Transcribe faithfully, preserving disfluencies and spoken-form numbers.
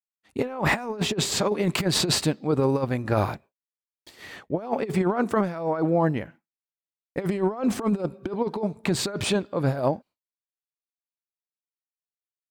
You know, hell is just so inconsistent with a loving God. Well, if you run from hell, I warn you. If you run from the biblical conception of hell,